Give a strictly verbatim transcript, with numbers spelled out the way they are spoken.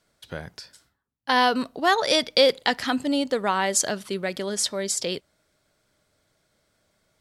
Respect. Um, well, it, it accompanied the rise of the regulatory state